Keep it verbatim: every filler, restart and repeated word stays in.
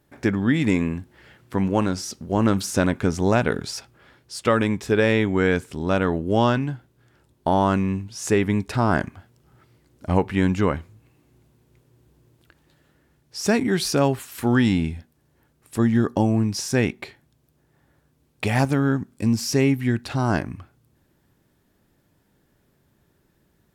reading from one of, one of Seneca's letters, starting today with letter one on saving time. I hope you enjoy. Set yourself free for your own sake. Gather and save your time.